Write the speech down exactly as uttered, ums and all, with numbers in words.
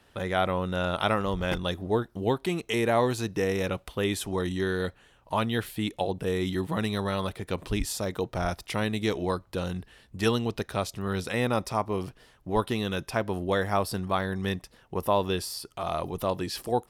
Like, I don't, uh, I don't know, man. Like, work working eight hours a day at a place where you're on your feet all day, you're running around like a complete psychopath, trying to get work done, dealing with the customers, and on top of working in a type of warehouse environment with all this, uh, with all these fork